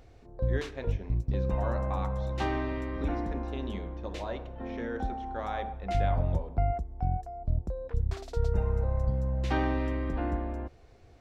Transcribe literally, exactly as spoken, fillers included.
Your attention is our oxygen. Please continue to like, share, subscribe, and download.